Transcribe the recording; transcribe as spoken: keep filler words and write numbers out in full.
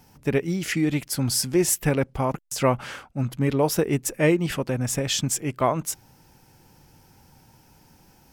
der Einführung zum Swiss Telepark Orchestra und wir hören jetzt eine von diesen Sessions in ganz